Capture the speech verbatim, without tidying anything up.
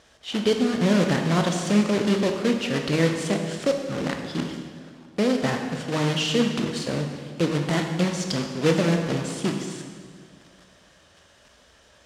She did not know that not a single evil creature dared set foot on that heath, or that, if one should do so, it would that instant wither up and cease.